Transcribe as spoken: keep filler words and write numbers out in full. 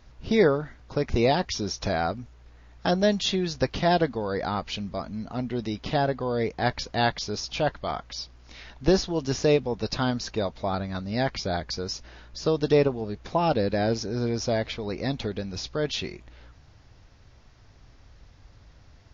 Here, click the Axes tab, and then choose the Category option button under the Category X-axis checkbox. This will disable the timescale plotting on the X-axis, so the data will be plotted as it is actually entered in the spreadsheet.